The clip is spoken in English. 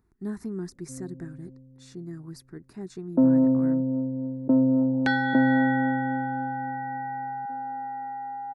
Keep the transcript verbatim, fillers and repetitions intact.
Nothing must be said about it, she now whispered, catching me by the arm.